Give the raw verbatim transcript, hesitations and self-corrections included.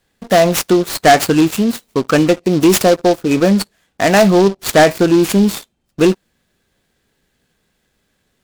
Thanks to Stat Solutions for conducting this type of events, and I hope Stat Solutions will